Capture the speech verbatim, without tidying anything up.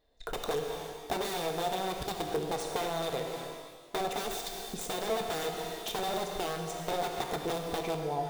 Quickly, the wire weathering the peg was reunited. Undressed, he sat on the bed, chilling his palms, and looked at the blank bedroom wall.